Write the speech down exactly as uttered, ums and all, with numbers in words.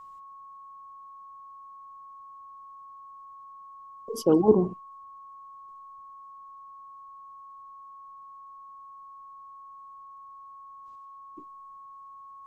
Seguro.